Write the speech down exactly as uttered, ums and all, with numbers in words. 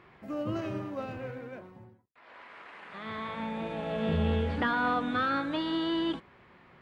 bluer. I saw Mommy